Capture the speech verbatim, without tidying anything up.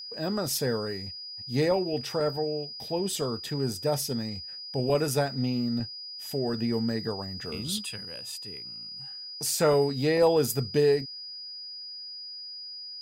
emissary, Yale will travel closer to his destiny. But what does that mean for the Omega Rangers? Interesting. So Yale is the big